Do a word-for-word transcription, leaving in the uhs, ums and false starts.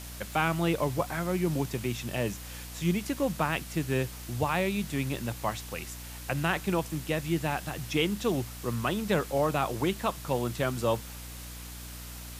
your family, or whatever your motivation is. So you need to go back to the why are you doing it in the first place? And that can often give you that, that gentle reminder or that wake-up call in terms of,